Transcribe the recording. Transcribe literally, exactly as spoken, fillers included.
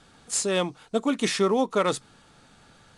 Це наколькі широка